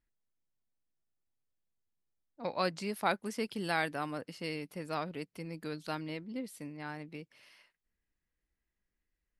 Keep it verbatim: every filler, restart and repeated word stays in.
O acıyı farklı şekillerde ama şey tezahür ettiğini gözlemleyebilirsin. Yani bir